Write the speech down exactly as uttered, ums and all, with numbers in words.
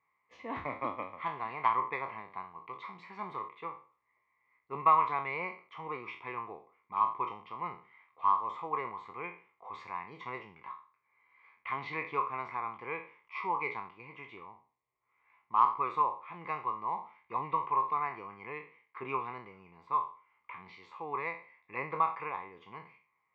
한강에 나룻배가 다녔다는 것도 참 새삼스럽죠. 은방울 자매의 천구백육십팔 년 곡 마포종점은 과거 서울의 모습을 고스란히 전해줍니다. 당신을 기억하는 사람들을 추억에 잠기게 해주지요. 마포에서 한강 건너 영등포로 떠난 연인을 그리워하는 내용이면서 당시 서울의 랜드마크를 알려주는